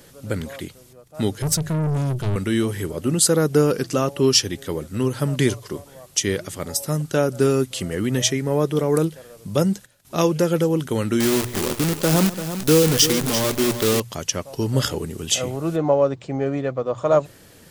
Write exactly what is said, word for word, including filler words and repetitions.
بند کړي. موږ هڅه کوو ګاونډیو هیوادونو سره د اطلاعاتو شریکول نور هم ډیر کړو چې افغانستان ته د کیمیاوي نشئی موادو راوړل بند او دغه ډول ګاونډیو هیوادونو ته هم د نشئی موادو د قاچاقو مخه ونیول شي. ورود مواد کیمیاوی را به داخل